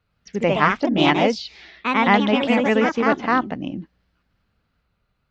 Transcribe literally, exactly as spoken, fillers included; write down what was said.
who they have to manage, and they can't really see what's happening.